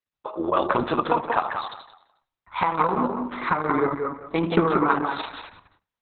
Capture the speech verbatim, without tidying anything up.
Welcome to the podcast. Hello, how are you? Thank you very much.